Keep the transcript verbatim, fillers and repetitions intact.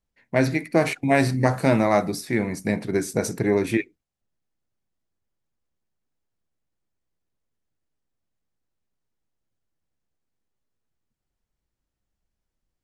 Mas o que que tu achou mais bacana lá dos filmes dentro desse- dessa trilogia?